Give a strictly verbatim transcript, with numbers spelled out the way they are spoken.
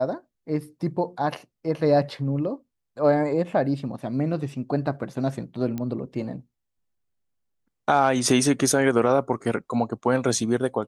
es tipo R H nulo. Es rarísimo, o sea, menos de cincuenta personas en todo el mundo lo tienen. Ah, y se dice que es sangre dorada porque re- como que pueden recibir de cualquier